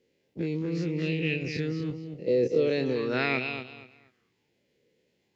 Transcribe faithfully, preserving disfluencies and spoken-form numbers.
Vivimos una generación sobrenudada.